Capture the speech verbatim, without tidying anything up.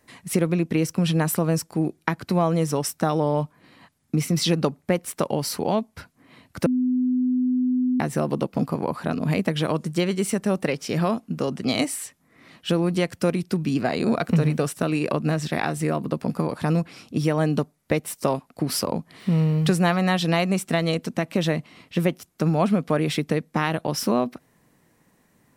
si robili prieskum, že na Slovensku aktuálne zostalo, myslím si, že do päťsto osôb, ktoré azyl alebo doplnkovú ochranu. Hej? Takže od deväťdesiattri do dnes, že ľudia, ktorí tu bývajú a ktorí mm. dostali od nás, že azyl alebo doplnkovú ochranu, ich je len do päťsto kusov. Mm. Čo znamená, že na jednej strane je to také, že, že veď to môžeme poriešiť, to je pár osôb,